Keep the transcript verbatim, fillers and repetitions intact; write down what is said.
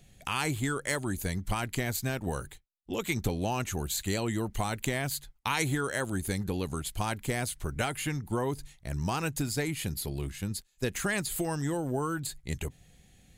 I Hear Everything Podcast Network. Looking to launch or scale your podcast? I Hear Everything delivers podcast production, growth, and monetization solutions that transform your words into